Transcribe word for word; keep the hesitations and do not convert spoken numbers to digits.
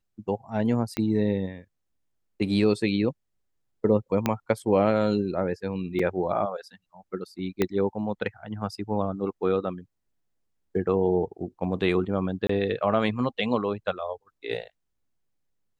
dos años así de seguido, seguido, pero después más casual, a veces un día jugaba, a veces no, pero sí que llevo como tres años así jugando el juego también. Pero uh, como te digo, últimamente, ahora mismo no tengo lo instalado porque